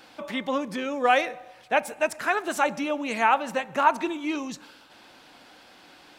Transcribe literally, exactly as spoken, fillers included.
people who do, right? That's, that's kind of this idea we have, is that God's going to use